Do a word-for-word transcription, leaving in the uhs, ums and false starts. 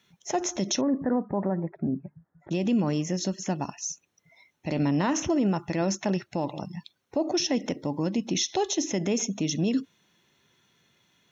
Sad ste čuli prvo poglavlje knjige. Slijedi moj izazov za vas. Prema naslovima preostalih poglavlja, pokušajte pogoditi što će se desiti Žmirku